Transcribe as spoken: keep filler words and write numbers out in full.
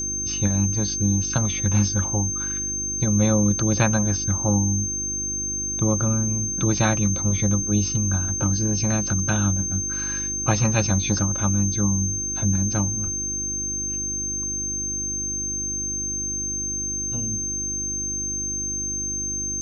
前就是上学的时候，就没有多在那个时候多跟多加点同学的微信啊，导致现在长大了，发现再想去找他们就很难找了。嗯。